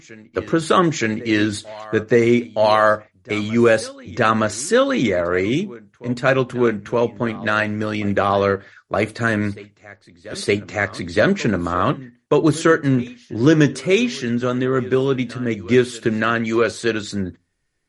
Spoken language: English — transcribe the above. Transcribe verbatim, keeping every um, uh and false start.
The presumption is that they are a U S domiciliary entitled to a twelve point nine million dollars lifetime estate tax exemption amount, but with certain limitations on their ability to make gifts to non-U S citizens